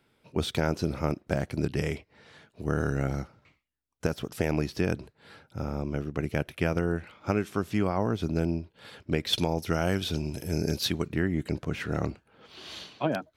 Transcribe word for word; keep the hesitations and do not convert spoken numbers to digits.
Wisconsin hunt back in the day, where uh, that's what families did. Um, everybody got together, hunted for a few hours, and then make small drives and, and, and see what deer you can push around. Oh, yeah.